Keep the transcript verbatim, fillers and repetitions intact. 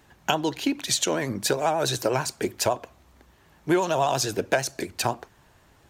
and will keep destroying till ours is the last big top. We all know ours is the best big top.